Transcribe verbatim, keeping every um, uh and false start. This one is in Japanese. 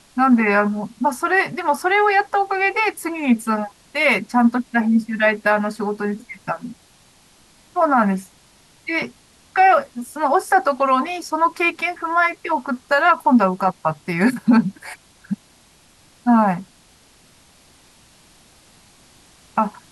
なんで、あの、まあ、それ、でもそれをやったおかげで次につながって、ちゃんとした編集ライターの仕事に就けたんです。そうなんです。で、一回、その落ちたところに、その経験踏まえて送ったら、今度は受かったっていう。はい。あ、